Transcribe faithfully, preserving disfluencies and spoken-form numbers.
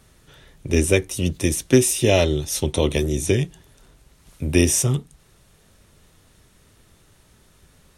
Des activités spéciales sont organisées, dessin,